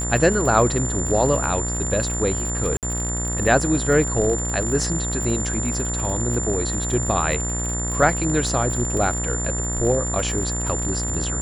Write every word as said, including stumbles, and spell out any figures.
I then allowed him to wallow out the best way he could, and as it was very cold, I listened to the entreaties of Tom and the boys who stood by, cracking their sides with laughter at the poor usher's helpless misery.